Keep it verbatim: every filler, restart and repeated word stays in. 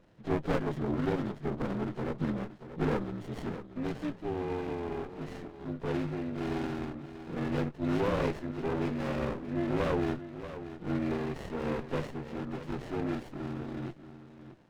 tocar los gobiernos de América Latina de la organización. México es un país donde la impunidad es un problema muy grave en los uh, casos de negociaciones uh,